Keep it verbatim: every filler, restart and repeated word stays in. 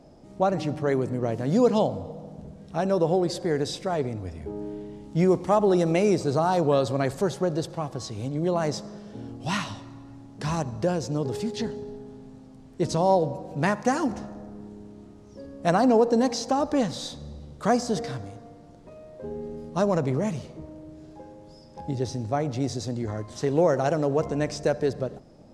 Why don't you pray with me right now? You at home, I know the Holy Spirit is striving with you. You were probably amazed as I was when I first read this prophecy, and you realize, wow, God does know the future. It's all mapped out. And I know what the next stop is. Christ is coming. I want to be ready. You just invite Jesus into your heart. Say, Lord, I don't know what the next step is, but